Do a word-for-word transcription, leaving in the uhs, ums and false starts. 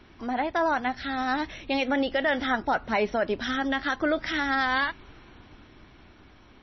มาได้ตลอดนะคะยังไงวันนี้ก็เดินทางปลอดภัยสวัสดิภาพนะคะคุณลูกค้า